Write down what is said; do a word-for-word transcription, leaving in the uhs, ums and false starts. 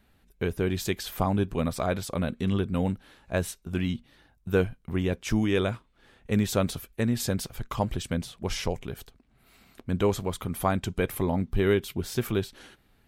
thirty-six founded Buenos Aires on an inlet known as the, the Riachuela. Any sense of any sense of accomplishments was short-lived. Mendoza was confined to bed for long periods with syphilis,